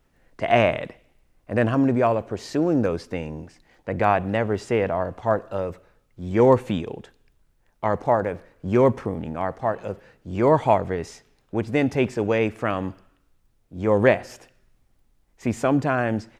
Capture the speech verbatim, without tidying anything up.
to add? And then how many of y'all are pursuing those things that God never said are a part of your field, are a part of your pruning, are a part of your harvest, which then takes away from your rest? See, sometimes